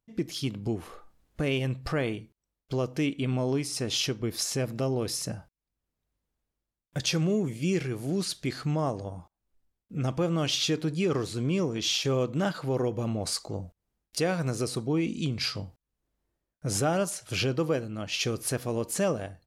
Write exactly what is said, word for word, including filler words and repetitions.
Підхід був «pay and pray» – плати і молися, щоби все вдалося. А чому віри в успіх мало? Напевно, ще тоді розуміли, що одна хвороба мозку тягне за собою іншу. Зараз вже доведено, що цефалоцеле